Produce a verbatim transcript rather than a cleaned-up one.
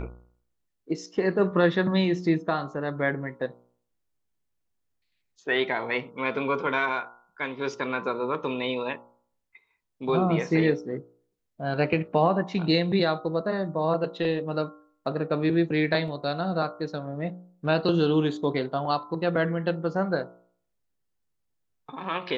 इसके तो प्रश्न में ही इस चीज का आंसर है बैडमिंटन। सही कहा भाई, मैं तुमको थोड़ा कंफ्यूज करना चाहता था, तुमने ही हुआ बोल हाँ दिया सही। सीरियसली, रैकेट बहुत अच्छी गेम भी है, आपको पता है, बहुत अच्छे मतलब अगर कभी भी फ्री टाइम होता है ना रात के समय में, मैं तो जरूर इसको खेलता हूँ। आपको क्या बैडमिंटन पसंद है? हाँ हाँ